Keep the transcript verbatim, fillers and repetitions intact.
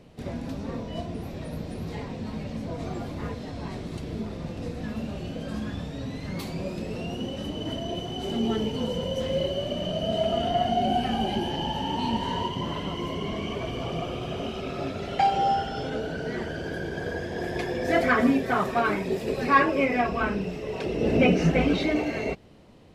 สถานีต่อไปช้างเอราวัณ next station